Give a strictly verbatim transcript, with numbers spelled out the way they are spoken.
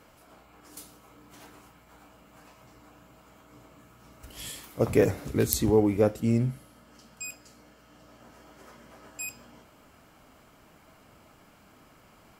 Okay, let's see what we got in.